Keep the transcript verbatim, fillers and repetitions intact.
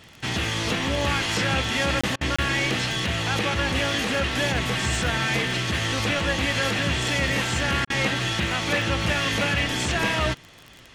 What a beautiful night, up on the hill is a desert side, to feel the heat of the city side, a place of town but inside.